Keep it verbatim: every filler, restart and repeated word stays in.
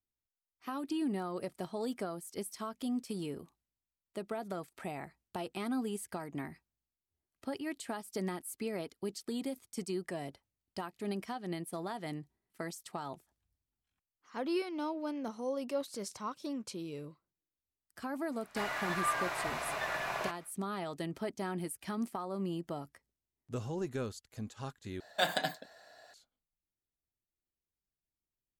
How do you know if the Holy Ghost is talking to you? The Breadloaf Prayer by Annalise Gardner. Put your trust in that Spirit which leadeth to do good. Doctrine and Covenants eleven, verse twelve. How do you know when the Holy Ghost is talking to you? Carver looked up from his scriptures. Dad smiled and put down his Come Follow Me book. The Holy Ghost can talk to you.